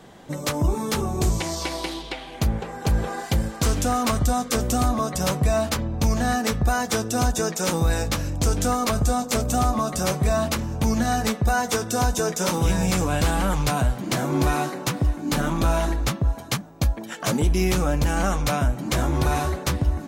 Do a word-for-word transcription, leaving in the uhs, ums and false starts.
Toto moto, toto motoga, unanipa joto joto we. Toto moto, toto motoga, unanipa joto joto we. Give me one number, number, number. I need you a number, number.